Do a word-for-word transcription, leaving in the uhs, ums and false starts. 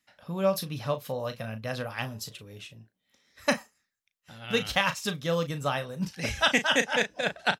Who else would be helpful, like, in a desert island situation? uh, the cast of Gilligan's Island.